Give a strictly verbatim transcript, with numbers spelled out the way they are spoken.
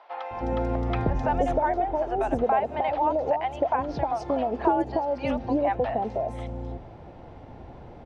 The Summit Apartments is about a five-minute walk to any classroom on Queens College's beautiful campus.